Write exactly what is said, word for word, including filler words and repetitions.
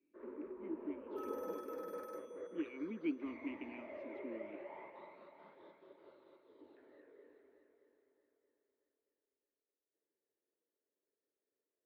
Yeah, and we've been drunk making out since we were...